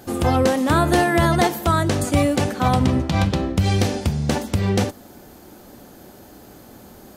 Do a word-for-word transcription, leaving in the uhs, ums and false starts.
for another elephant to come.